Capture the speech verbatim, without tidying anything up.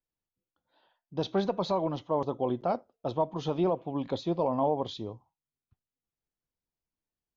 Després de passar algunes proves de qualitat, es va procedir a la publicació de la nova versió.